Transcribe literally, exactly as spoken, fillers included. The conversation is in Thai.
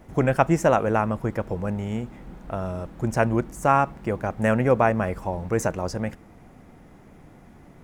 คุณนะครับที่สละเวลามาคุยกับผมวันนี้คุณชาญวุฒิทราบเกี่ยวกับแนวนโยบายใหม่ของบริษัทเราใช่ไหม